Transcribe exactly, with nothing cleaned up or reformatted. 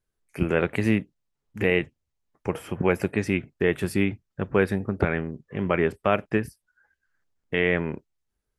Claro que sí, de, por supuesto que sí. De hecho, sí, la puedes encontrar en, en varias partes. Em,